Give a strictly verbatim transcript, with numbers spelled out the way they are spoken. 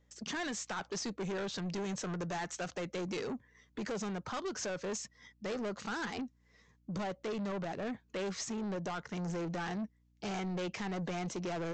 trying to stop the superheroes from doing some of the bad stuff that they do, because on the public surface they look fine, but they know better. They've seen the dark things they've done, and they kind of band together